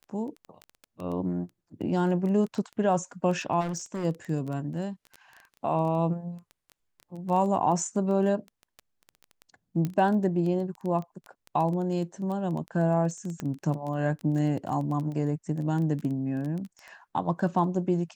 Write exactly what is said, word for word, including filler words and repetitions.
Bu ım, yani Bluetooth biraz baş ağrısı da yapıyor bende. Am, Valla aslında böyle ben de bir yeni bir kulaklık alma niyetim var ama kararsızım tam olarak ne almam gerektiğini ben de bilmiyorum. Ama kafamda bir iki